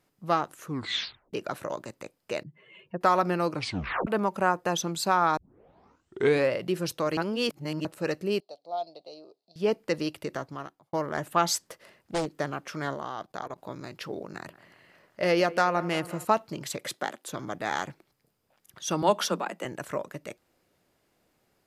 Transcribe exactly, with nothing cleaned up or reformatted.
var fullständiga frågetecken. Jag talade med några socialdemokrater som sa att ö, de förstår inte att för ett litet land är det ju jätteviktigt att man håller fast vid internationella avtal och konventioner. Jag talade med en författningsexpert som var där, som också var ett enda frågetecken.